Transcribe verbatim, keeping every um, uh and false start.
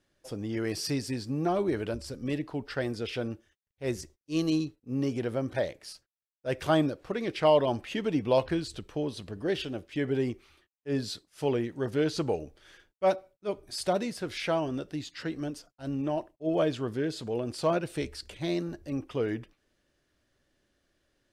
in the U S says there's no evidence that medical transition has any negative impacts. They claim that putting a child on puberty blockers to pause the progression of puberty is fully reversible. But look, studies have shown that these treatments are not always reversible, and side effects can include